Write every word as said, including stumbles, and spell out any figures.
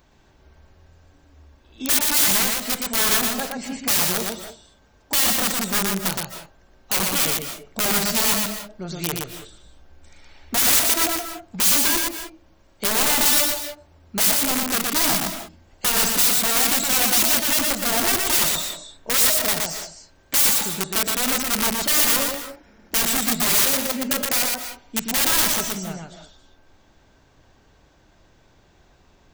y hacemos que fueran sacrificados contra su voluntad, aunque conocían los griegos. Maestro, David, el hombre más inteligente en los personajes fantásticos de muchos otros casos de personas que marcharon por sus ideales de libertad y fueron asesinados.